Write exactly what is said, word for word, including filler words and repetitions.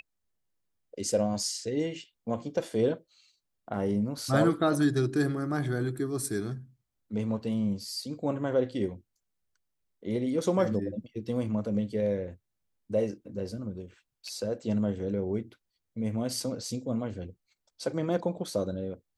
Isso era uma seis, uma quinta-feira. Aí no Mas no sábado, caso aí, teu teu irmão é mais velho que você, né? meu irmão tem cinco anos mais velho que eu. Ele, eu sou o mais novo, né? Entendi. Eu tenho uma irmã também que é dez dez anos, meu Deus. Sete anos mais velho, é oito. Meu irmão é cinco anos mais velho. Só que minha irmã é concursada, né?